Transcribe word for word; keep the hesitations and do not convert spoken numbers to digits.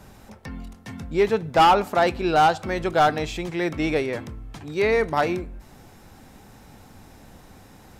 ये जो दाल फ्राई की लास्ट में जो गार्निशिंग के लिए दी गई है, ये भाई